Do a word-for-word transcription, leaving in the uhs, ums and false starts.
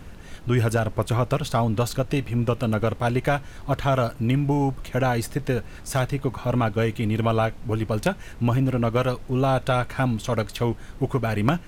दुई हजार पचहत्तर साउन दस गते भीमदत्त नगरपालिका अठार निम्बु खेडा स्थित साथीको घरमा गएकी निर्मला भोलिपल्ट महेन्द्रनगर उलाटाखाम सडक छेउ उखुबारीमा